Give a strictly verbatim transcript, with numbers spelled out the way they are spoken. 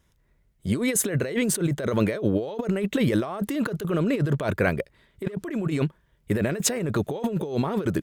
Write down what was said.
யுஎஸ்ல driving சொல்லித் தர்றவங்க over நைட்ல எல்லாத்தையும் கத்துக்கணும்னு எதிர்பார்க்கறாங்க. இது எப்படி முடியும்? இத நினைச்சா எனக்கு கோவம் கோவமா வருது.